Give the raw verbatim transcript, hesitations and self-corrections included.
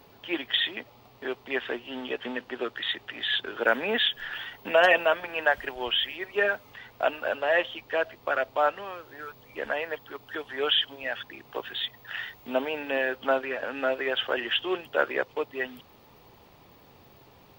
κήρυξη η οποία θα γίνει για την επιδότηση της γραμμής να, να μην είναι ακριβώς η ίδια, να έχει κάτι παραπάνω, διότι για να είναι πιο, πιο βιώσιμη αυτή η υπόθεση. Να, μην, να, δια, να διασφαλιστούν τα διαπόντια